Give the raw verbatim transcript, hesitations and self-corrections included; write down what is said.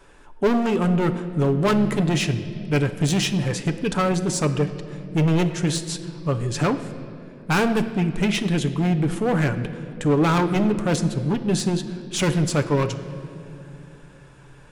Only under the one condition that a physician has hypnotized the subject in the interests of his health, and that the patient has agreed beforehand to allow in the presence of witnesses certain psychological